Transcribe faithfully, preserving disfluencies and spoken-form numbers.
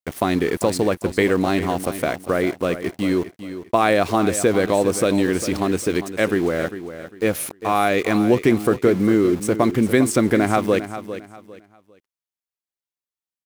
to find it. It's also like the Baader-Meinhof effect, right? Like if you buy a Honda Civic, all of a sudden you're going to see Honda Civics everywhere. If I am looking for good moods, if I'm convinced I'm going to have like